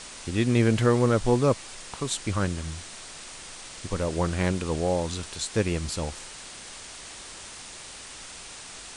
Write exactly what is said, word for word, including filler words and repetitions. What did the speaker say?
He didn't even turn when I pulled up, close behind him. He put out one hand to the wall as if to steady himself.